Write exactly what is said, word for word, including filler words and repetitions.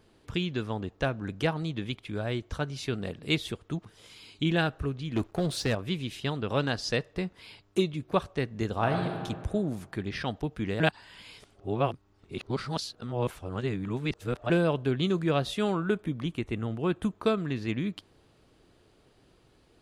pris devant des tables garnies de victuailles traditionnelles. Et surtout, il a applaudi le concert vivifiant de Renacette et du quartet des Drailles qui prouve que les chants populaires à l'heure de l'inauguration, le public était nombreux, tout comme les élus